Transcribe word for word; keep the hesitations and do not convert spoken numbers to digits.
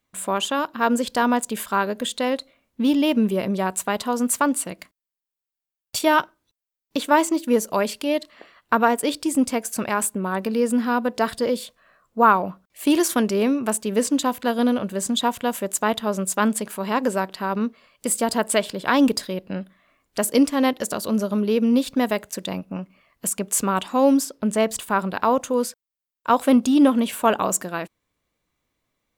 Forscher haben sich damals die Frage gestellt, wie leben wir im Jahr zwanzig zwanzig? Tja, ich weiß nicht, wie es euch geht, aber als ich diesen Text zum ersten Mal gelesen habe, dachte ich, wow, vieles von dem, was die Wissenschaftlerinnen und Wissenschaftler für zwanzig zwanzig vorhergesagt haben, ist ja tatsächlich eingetreten. Das Internet ist aus unserem Leben nicht mehr wegzudenken. Es gibt Smart Homes und selbstfahrende Autos, auch wenn die noch nicht voll ausgereift sind.